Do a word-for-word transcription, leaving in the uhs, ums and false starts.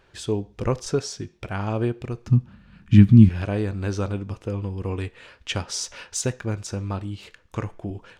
Jsou procesy právě proto, že v nich hraje nezanedbatelnou roli čas, sekvence malých kroků,